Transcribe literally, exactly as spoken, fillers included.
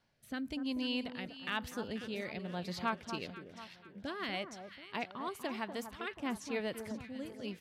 something you need, I'm absolutely here and would love to talk to you. But I also have this podcast here that's completely